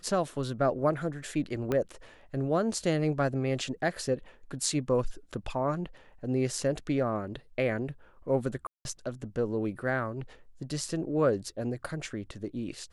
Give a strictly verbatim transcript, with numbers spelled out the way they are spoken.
itself was about one hundred feet in width, and one standing by the mansion exit could see both the pond and the ascent beyond, and, over the crest of the billowy ground, the distant woods and the country to the east.